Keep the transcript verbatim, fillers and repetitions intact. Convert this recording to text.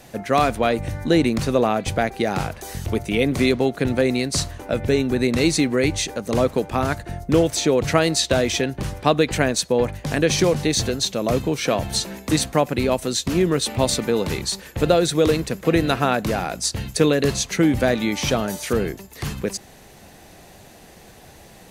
a driveway leading to the large backyard, with the enviable convenience of being within easy reach of the local park, North Shore train station, public transport and a short distance to local shops. This property offers numerous possibilities for those willing to put in the hard yards to let its true value shine through. With